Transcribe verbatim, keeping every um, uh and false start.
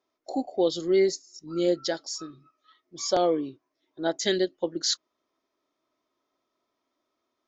Cook was raised near Jackson, Missouri and attended public school.